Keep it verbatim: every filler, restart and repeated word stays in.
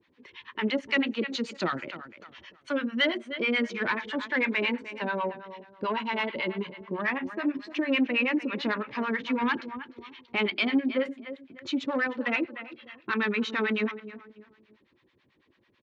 I'm just going to get you started. So this is your actual strand bands. So go ahead and grab some strand bands, whichever colors you want. And in this tutorial today, I'm going to be showing you